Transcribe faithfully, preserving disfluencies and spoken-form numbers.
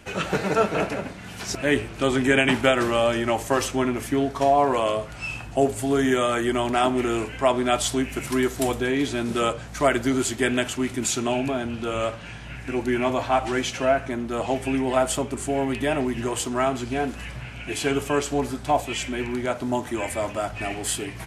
Hey, it doesn't get any better. Uh, you know, first win in a fuel car. Uh, hopefully, uh, you know, now I'm going to probably not sleep for three or four days and uh, try to do this again next week in Sonoma. And uh, it'll be another hot racetrack. And uh, hopefully we'll have something for them again and we can go some rounds again. They say the first one's the toughest. Maybe we got the monkey off our back now. We'll see.